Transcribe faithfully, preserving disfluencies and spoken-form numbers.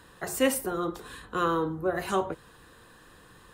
our system, um, we're helping